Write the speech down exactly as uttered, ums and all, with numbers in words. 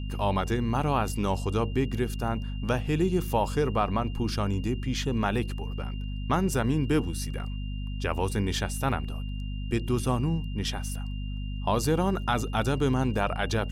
که آمده مرا از ناخدا بگرفتند و هله فاخر بر من پوشانیده پیش ملک بردند. من زمین ببوسیدم. جواز نشستنم داد. به دو زانو نشستم. حاضران از ادب من در عجب